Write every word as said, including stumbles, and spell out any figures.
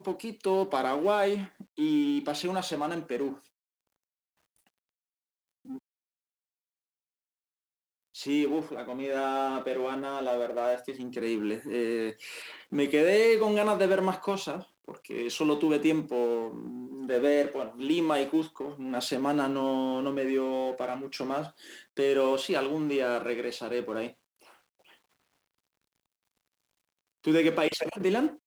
poquito, Paraguay y pasé una semana en Perú. Sí, uf, la comida peruana, la verdad es que es increíble. Eh, me quedé con ganas de ver más cosas, porque solo tuve tiempo de ver, bueno, Lima y Cuzco. Una semana no, no me dio para mucho más, pero sí, algún día regresaré por ahí. ¿Tú de qué país eres, Dylan?